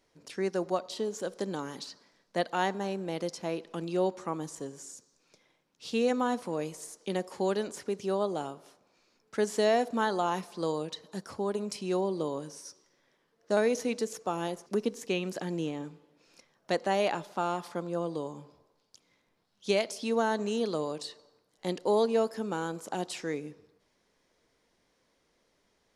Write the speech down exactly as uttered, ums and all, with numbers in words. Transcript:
through the watches of the night, that I may meditate on your promises. Hear my voice in accordance with your love. Preserve my life, Lord, according to your laws. Those who despise wicked schemes are near, but they are far from your law. Yet you are near, Lord, and all your commands are true.